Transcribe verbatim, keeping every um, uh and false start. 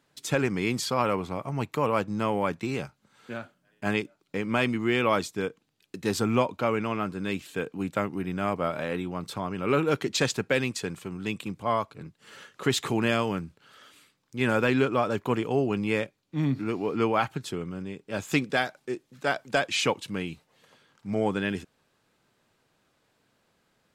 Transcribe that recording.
telling me inside, I was like, oh my God, I had no idea. Yeah. And it, it made me realise that there's a lot going on underneath that we don't really know about at any one time. You know, look, look at Chester Bennington from Linkin Park and Chris Cornell, and you know, they look like they've got it all, and yet mm. look, what, look what happened to them. And it, I think that it, that that shocked me more than anything.